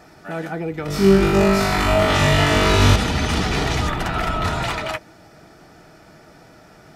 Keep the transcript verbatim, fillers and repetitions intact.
I, I gotta go.